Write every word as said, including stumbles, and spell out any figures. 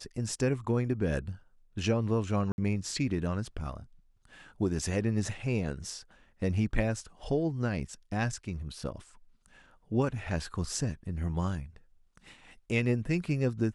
Instead of going to bed, Jean Valjean remained seated on his pallet, with his head in his hands, and he passed whole nights asking himself, "What has Cosette in her mind?" And in thinking of the